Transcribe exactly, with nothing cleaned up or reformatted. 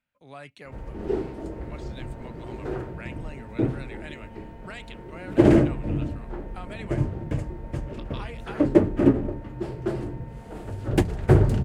like, uh, what's the name from Oklahoma? Wrangling or whatever. Anyway, anyway Rankin. Well, no, no, no, that's wrong. Um, anyway, I, I